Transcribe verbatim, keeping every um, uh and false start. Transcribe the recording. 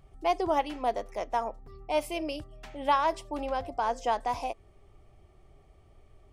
मैं तुम्हारी मदद करता हूँ। ऐसे में राज पूर्णिमा के पास जाता है